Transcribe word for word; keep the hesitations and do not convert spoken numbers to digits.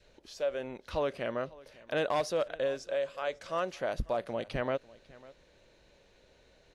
seven color camera, and it also is a high contrast black and white camera.